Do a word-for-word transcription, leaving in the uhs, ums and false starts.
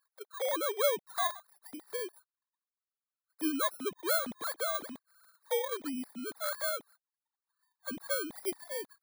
The corner will pass. Do not look round, my darling. All these look ahead. And don't hit it.